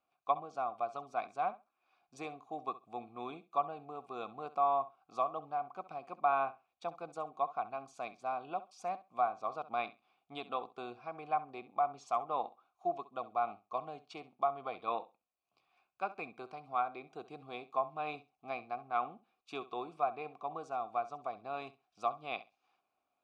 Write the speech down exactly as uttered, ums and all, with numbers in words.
có mưa rào và dông rải rác. Riêng khu vực vùng núi có nơi mưa vừa mưa to, gió đông nam cấp hai, cấp ba. Trong cơn dông có khả năng xảy ra lốc sét và gió giật mạnh. Nhiệt độ từ hai mươi lăm đến ba mươi sáu độ, khu vực đồng bằng có nơi trên ba mươi bảy độ. Các tỉnh từ Thanh Hóa đến Thừa Thiên Huế có mây, ngày nắng nóng, chiều tối và đêm có mưa rào và dông vài nơi, gió nhẹ.